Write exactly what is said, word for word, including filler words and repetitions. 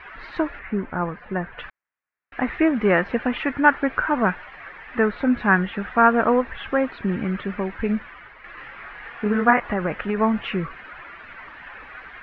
So few hours left. I feel, dear, as if I should not recover, though sometimes your father overpersuades me into hoping. You will write directly, won't you?